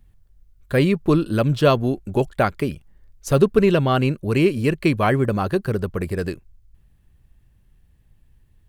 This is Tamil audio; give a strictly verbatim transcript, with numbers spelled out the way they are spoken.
கயிபுல் லம்ஜாஊ, கோக்டாக்கை சதுப்புநில மானின் ஒரே இயற்கை வாழ்விடமாக கருதப்படுகிறது.